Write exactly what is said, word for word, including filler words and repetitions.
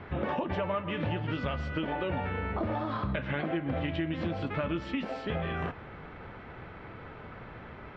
Kocaman bir yıldız astırdım. Allah! Efendim, gecemizin starı sizsiniz.